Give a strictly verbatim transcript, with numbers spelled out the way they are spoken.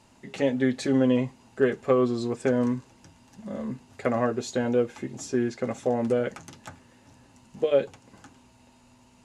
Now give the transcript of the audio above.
you can't do too many great poses with him. Um, kind of hard to stand up. If you can see, he's kind of falling back. But